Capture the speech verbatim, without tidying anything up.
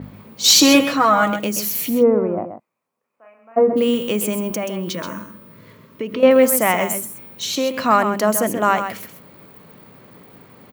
Shere Khan is furious. Mowgli is in danger. Bagheera says Shere Khan doesn't like